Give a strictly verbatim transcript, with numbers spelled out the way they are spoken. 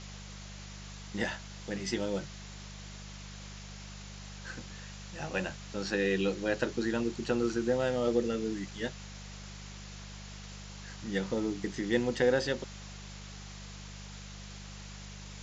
Ya, buenísimo, igual. Ya, buena. Entonces lo, voy a estar cocinando escuchando ese tema y me voy a acordar de ti, ¿ya? Ya, Joaco, que estés bien, muchas gracias.